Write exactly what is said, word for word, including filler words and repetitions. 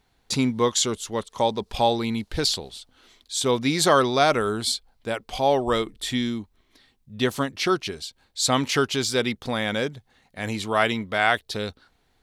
books are what's called the Pauline epistles. So these are letters that Paul wrote to different churches. Some churches that he planted, and he's writing back to